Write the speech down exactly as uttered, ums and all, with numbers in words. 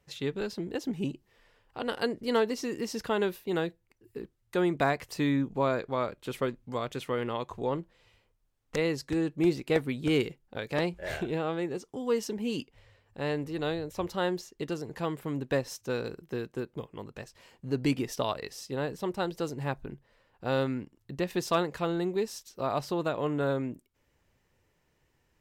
this year, but there's some there's some heat, and and you know this is this is kind of you know going back to why why I just wrote why I just wrote an article on. There's good music every year, okay? Yeah. You know what I mean? There's always some heat. And, you know, and sometimes it doesn't come from the best, uh, the, the, well, not the best, the biggest artists, you know? It sometimes doesn't happen. Um, Deaf is Silent Cunnilinguist, I, I saw that on, um,